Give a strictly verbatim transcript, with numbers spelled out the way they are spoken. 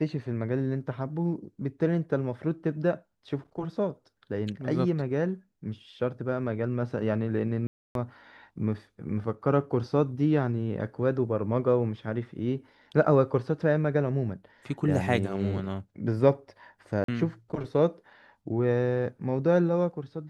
تكتشف المجال اللي انت حابه، بالتالي انت المفروض تبدأ تشوف كورسات، لان اي بالظبط. مجال مش شرط بقى مجال مثلا، يعني لان مف- مفكرة الكورسات دي يعني أكواد وبرمجة ومش عارف ايه. لا، هو كورسات في أي مجال عموما في كل حاجة يعني. عموما اه. بالظبط. مم. فتشوف كورسات، وموضوع اللي هو كورسات